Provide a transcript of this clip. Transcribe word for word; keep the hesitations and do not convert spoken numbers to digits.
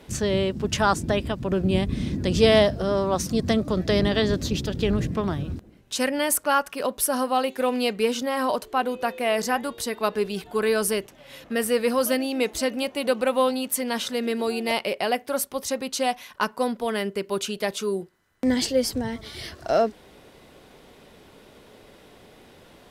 po částech a podobně, takže vlastně ten kontejner je ze tři čtvrtin už plný. Černé skládky obsahovaly kromě běžného odpadu také řadu překvapivých kuriozit. Mezi vyhozenými předměty dobrovolníci našli mimo jiné i elektrospotřebiče a komponenty počítačů. Našli jsme uh,